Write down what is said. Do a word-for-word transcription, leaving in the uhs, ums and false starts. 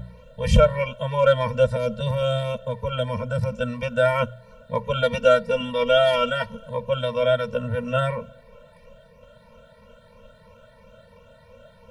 وشر الأمور محدثاتها وكل محدثة بدعة وكل بدعة ضلالة وكل ضلالة في النار.